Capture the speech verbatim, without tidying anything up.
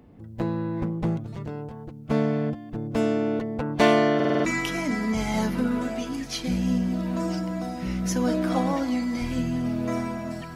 Can never be changed, so I call your name.